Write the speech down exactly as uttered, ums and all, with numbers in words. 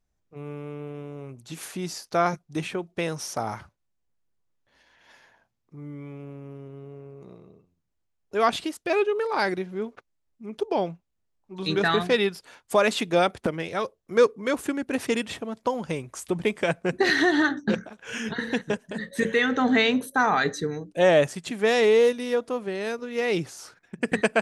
Hum, difícil, tá? Deixa eu pensar. Hum, eu acho que é Espera de um Milagre, viu? Muito bom. Um dos meus Então, preferidos. Forrest Gump também. É o- meu, meu filme preferido chama Tom Hanks. Tô brincando. se tem o Tom Hanks, tá ótimo. É, se tiver ele, eu tô vendo e é isso.